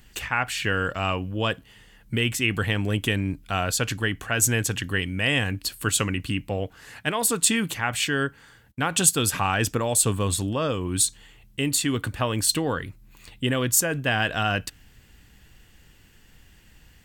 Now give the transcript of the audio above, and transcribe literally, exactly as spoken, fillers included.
capture uh, what makes Abraham Lincoln uh, such a great president, such a great man t- for so many people, and also to capture not just those highs, but also those lows into a compelling story. You know, it's said that uh,